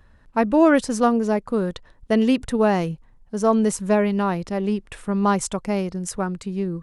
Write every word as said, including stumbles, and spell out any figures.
I bore it as long as I could, then leaped away, as on this very night I leaped from my stockade and swam to you.